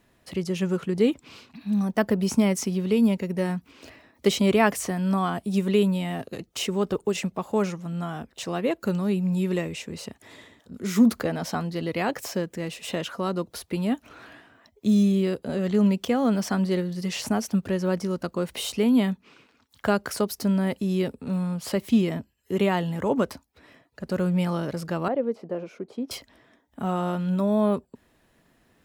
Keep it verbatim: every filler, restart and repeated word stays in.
среди живых людей. Так объясняется явление, когда... Точнее, реакция на явление чего-то очень похожего на человека, но им не являющегося. Жуткая, на самом деле, реакция. Ты ощущаешь холодок по спине. И Лил Микела, на самом деле, в две тысячи шестнадцатом производила такое впечатление, как, собственно, и София, реальный робот, который умела разговаривать и даже шутить, но